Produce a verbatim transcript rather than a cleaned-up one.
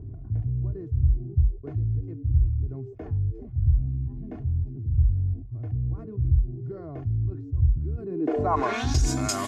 What is well, nigga, if the nigga don't stop? Why do these girls look so good in the summer?